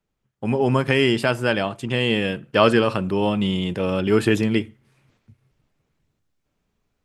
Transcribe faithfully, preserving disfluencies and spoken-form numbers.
我们我们可以下次再聊。今天也了解了很多你的留学经历。